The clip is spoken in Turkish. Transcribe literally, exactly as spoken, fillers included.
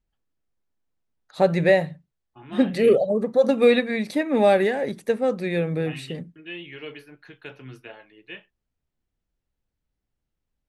Hadi be. Ama Diyor, hani Avrupa'da böyle bir ülke mi var ya? İlk defa duyuyorum böyle bir ben şey. gittiğimde euro bizim kırk katımız değerliydi.